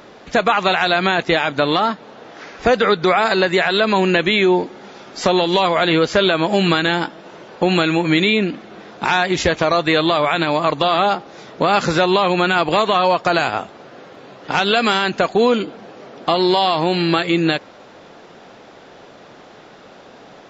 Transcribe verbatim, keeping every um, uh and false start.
بعض العلامات يا عبد الله، فادعوا الدعاء الذي علمه النبي صلى الله عليه وسلم أمنا أم المؤمنين عائشة رضي الله عنها وأرضاها، وأخزى الله من أبغضها وقلاها. علمها أن تقول اللهم إنك